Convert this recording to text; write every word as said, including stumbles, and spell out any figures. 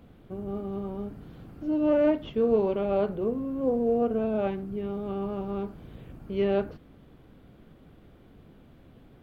З вечора до рання, як